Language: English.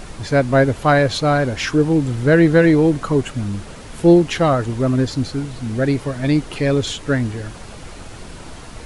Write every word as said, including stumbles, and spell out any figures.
He sat by the fireside, a shriveled, very, very old coachman, full charged with reminiscences and ready for any careless stranger.